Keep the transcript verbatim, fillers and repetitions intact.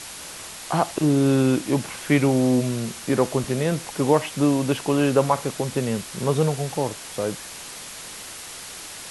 Ah, eh, eu prefiro hum, ir ao Continente porque eu gosto do- das coisas da marca Continente, mas eu não concordo, percebes?